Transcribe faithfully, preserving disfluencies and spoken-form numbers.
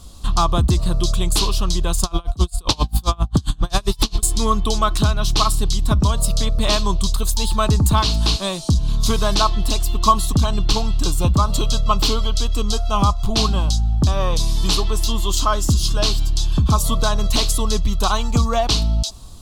Aber Dicker, du klingst so schon wie das allergrößte Opfer. Mal ehrlich, du bist nur ein dummer kleiner Spaß. Der Beat hat neunzig B P M und du triffst nicht mal den Takt. Ey, für deinen Lappentext bekommst du keine Punkte. Seit wann tötet man Vögel bitte mit ner Harpune? Ey, wieso bist du so scheiße schlecht? Hast du deinen Text ohne Beat eingerappt?